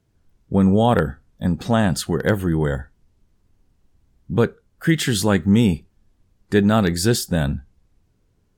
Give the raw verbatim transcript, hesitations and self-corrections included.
when water and plants were everywhere. But creatures like me did not exist then.